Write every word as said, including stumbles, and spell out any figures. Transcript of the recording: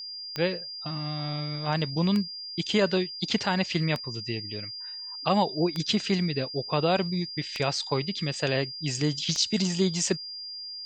Ve eee, hani bunun iki ya da iki tane film yapıldı diye biliyorum. Ama o iki filmi de o kadar büyük bir fiyaskoydu ki mesela izleyici hiçbir izleyicisi